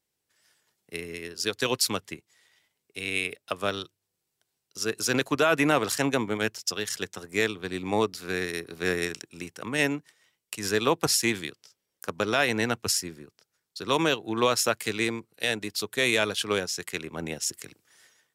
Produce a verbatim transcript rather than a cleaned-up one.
זה יותר עוצמתי. אבל זה, זה נקודה עדינה, ולכן גם באמת צריך לתרגל וללמוד ו, ולהתאמן, כי זה לא פסיביות. קבלה איננה פסיביות. זה לא אומר, הוא לא עשה כלים, and it's okay, יאללה שלא יעשה כלים, אני אעשה כלים.